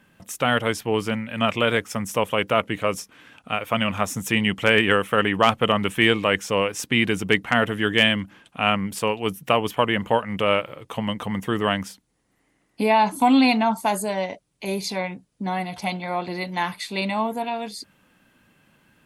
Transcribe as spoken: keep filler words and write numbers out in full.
start, I suppose, in, in athletics and stuff like that, because uh, if anyone hasn't seen you play, you're fairly rapid on the field, like, so speed is a big part of your game. Um, so it was that was probably important uh, coming coming through the ranks. Yeah, funnily enough, as a eight or nine or ten year old, I didn't actually know that I would